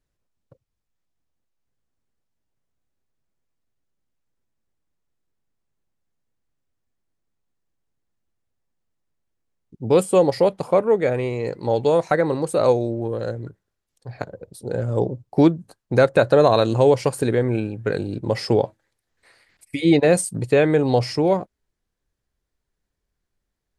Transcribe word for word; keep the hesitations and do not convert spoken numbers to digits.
بص، هو مشروع التخرج يعني موضوع حاجة ملموسة أو أو كود، ده بتعتمد على اللي هو الشخص اللي بيعمل الب- المشروع. في ناس بتعمل مشروع.